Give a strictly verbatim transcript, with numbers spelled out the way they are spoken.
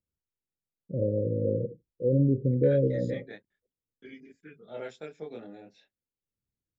Ee, Onun dışında Evet, yani kesinlikle. Ücretsiz araçlar çok önemli, evet.